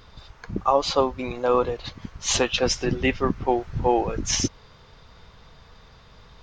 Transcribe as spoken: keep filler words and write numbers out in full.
Also been noted, such as the Liverpool poets.